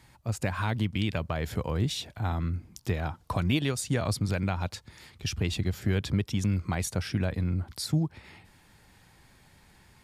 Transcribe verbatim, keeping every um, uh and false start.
aus der H G B dabei für euch. Ähm, der Cornelius hier aus dem Sender hat Gespräche geführt mit diesen MeisterschülerInnen zu